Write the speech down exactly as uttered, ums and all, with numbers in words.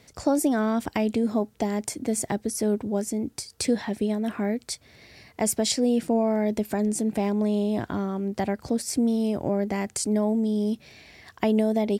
Closing off, I do hope that this episode wasn't too heavy on the heart, especially for the friends and family um, that are close to me or that know me. I know that it